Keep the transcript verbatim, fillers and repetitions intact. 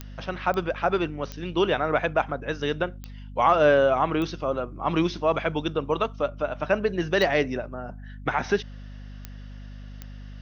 عشان حابب حابب الممثلين دول. يعني انا بحب احمد عز جدا، وعمرو يوسف او عمرو يوسف اه بحبه جدا برضك، فكان بالنسبه لي عادي، لا ما ما حسيتش